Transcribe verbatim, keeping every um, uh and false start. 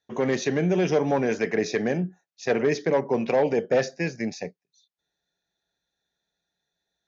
El coneixement de les hormones de creixement serveix per al control de pestes d'insectes.